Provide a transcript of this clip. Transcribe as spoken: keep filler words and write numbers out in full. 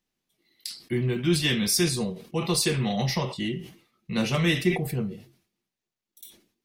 Une deuxième saison potentiellement en chantier n'a jamais été confirmée.